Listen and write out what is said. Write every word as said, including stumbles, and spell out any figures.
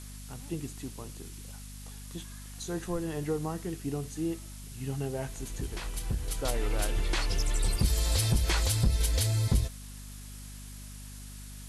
I think it's two point two, yeah. Just search for it in the Android market. If you don't see it, you don't have access to it. Sorry guys.